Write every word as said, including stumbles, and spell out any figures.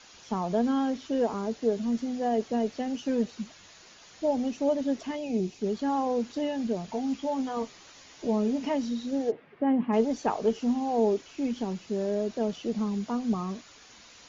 小的呢是儿子，他现在在坚持。和我们说的是参与学校志愿者工作呢。我一开始是在孩子小的时候去小学的食堂帮忙，